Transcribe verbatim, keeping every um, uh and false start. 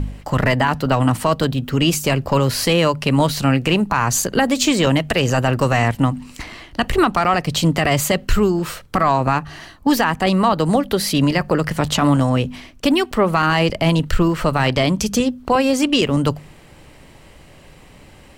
Corredato da una foto di turisti al Colosseo che mostrano il Green Pass, la decisione è presa dal governo. La prima parola che ci interessa è proof, prova, usata in modo molto simile a quello che facciamo noi. Can you provide any proof of identity? Puoi esibire un documento